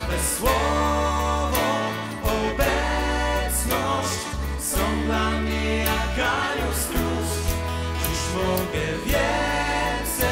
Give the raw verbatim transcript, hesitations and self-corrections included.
Twe słowo, obecność są dla mnie jak anioł stróż. Dziś mogę wierzyć.